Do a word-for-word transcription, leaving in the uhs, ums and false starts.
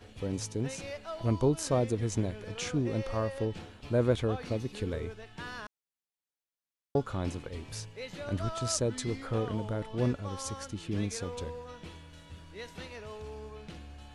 for instance, and on both sides of his neck a true and powerful levator claviculae, all kinds of apes, and which is said to occur in about one out of sixty human subjects.